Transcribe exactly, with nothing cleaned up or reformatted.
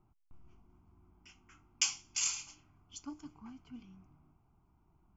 что такое тюлень